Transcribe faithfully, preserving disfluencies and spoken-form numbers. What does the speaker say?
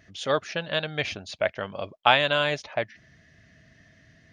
absorption and emission spectrum of ionized hydrogen.